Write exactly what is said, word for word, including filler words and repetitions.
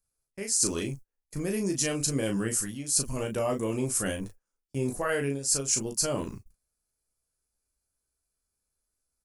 Hastily committing the gem to memory for use upon a dog-owning friend, he inquired in a sociable tone,